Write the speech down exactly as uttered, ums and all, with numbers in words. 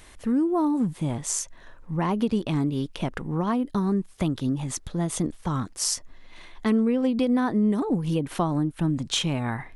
Through all this, Raggedy Andy kept right on thinking his pleasant thoughts, and really did not know he had fallen from the chair.